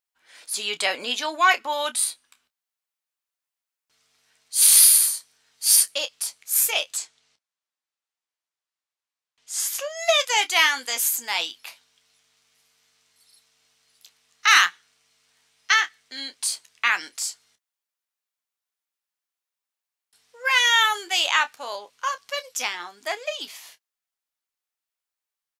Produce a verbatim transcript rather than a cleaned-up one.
So you don't need your whiteboards. S, s-it, sit. Slither down the snake. A, a-nt, ant. Round the apple, up and down the leaf.